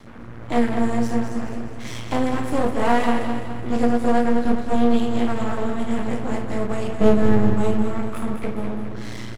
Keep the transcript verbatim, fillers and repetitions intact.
And I realize something. And then I feel bad because I feel like I'm complaining, and a lot of women have it like their way better and way more uncomfortable.